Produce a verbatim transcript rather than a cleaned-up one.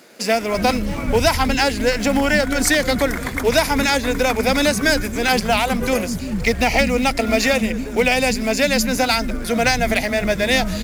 هذا الوطن وضحى من اجل الجمهوريه التونسيه ككل، وضحى من اجل الدراب، ثم ناس ماتت من اجل علم تونس كي تنحيلوا النقل المجاني والعلاج المجاني اش مازال عندهم زملائنا في الحمايه المدنيه.